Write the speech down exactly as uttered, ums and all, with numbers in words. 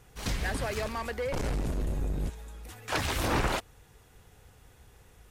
That's why your mama dead.